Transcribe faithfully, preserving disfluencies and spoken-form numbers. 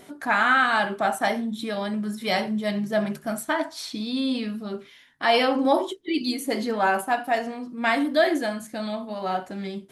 caro, passagem de ônibus, viagem de ônibus é muito cansativo. Aí eu morro de preguiça de ir lá, sabe? Faz uns, mais de dois anos que eu não vou lá também.